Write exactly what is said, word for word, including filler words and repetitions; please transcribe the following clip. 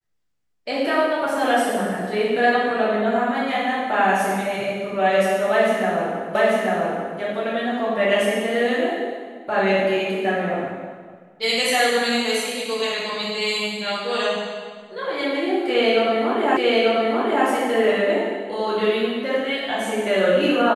Es que aún no ha pasado la semana. Estoy esperando por lo menos a mañana para hacerme probar ese, probar ese lavado. Probar ese lavado. Ya por lo menos compré el aceite de bebé para ver qué, qué tal me va. Tiene que ser algo también específico que recomiende la autora. No, ella me dijo que lo mejor es, que lo mejor es aceite de bebé. O yo vi en internet aceite de oliva